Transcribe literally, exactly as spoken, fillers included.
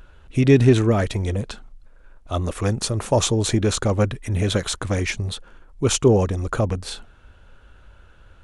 He did his writing in it, and the flints and fossils he discovered in his excavations were stored in the cupboards.